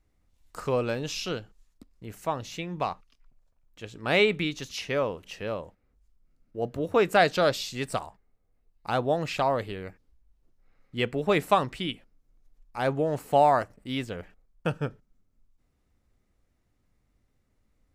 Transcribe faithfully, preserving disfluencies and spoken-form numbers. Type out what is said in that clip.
可能是，你放心吧。就是 maybe just chill chill。我不会在这儿洗澡 ，I won't shower here。也不会放屁 ，I won't fart either 。